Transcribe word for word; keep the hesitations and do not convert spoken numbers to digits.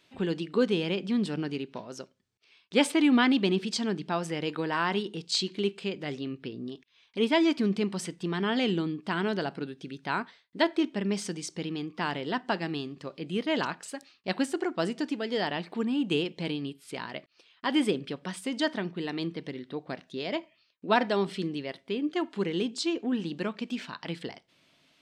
quello di godere di un giorno di riposo. Gli esseri umani beneficiano di pause regolari e cicliche dagli impegni. Ritagliati un tempo settimanale lontano dalla produttività, datti il permesso di sperimentare l'appagamento ed il relax e a questo proposito ti voglio dare alcune idee per iniziare. Ad esempio, passeggia tranquillamente per il tuo quartiere, guarda un film divertente oppure leggi un libro che ti fa riflettere.